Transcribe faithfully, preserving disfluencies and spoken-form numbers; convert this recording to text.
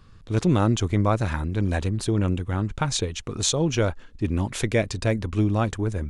The little man took him by the hand and led him to an underground passage, but the soldier did not forget to take the blue light with him.